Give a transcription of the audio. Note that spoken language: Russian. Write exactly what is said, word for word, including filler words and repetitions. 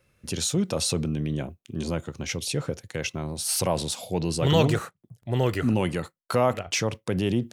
интересует, особенно меня. Не знаю, как насчет всех. Это, конечно, сразу сходу загнул. Многих. Многих. Многих. Как, да. черт подери,